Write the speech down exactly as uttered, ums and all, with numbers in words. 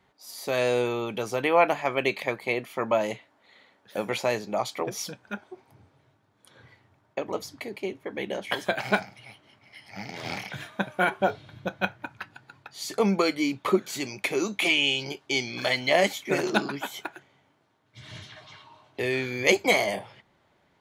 So, does anyone have any cocaine for my oversized nostrils? I would love some cocaine for my nostrils. Somebody put some cocaine in my nostrils. Right now.